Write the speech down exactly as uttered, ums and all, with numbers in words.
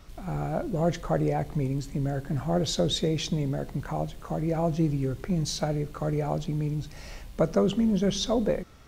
uh, large cardiac meetings, the American Heart Association, the American College of Cardiology, the European Society of Cardiology meetings, but those meetings are so big